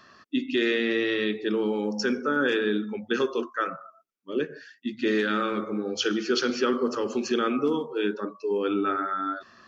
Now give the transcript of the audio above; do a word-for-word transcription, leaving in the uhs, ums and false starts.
y que, que lo ostenta el complejo Torcal, ¿vale? Y que ha, como servicio esencial pues, ha estado funcionando eh, tanto en la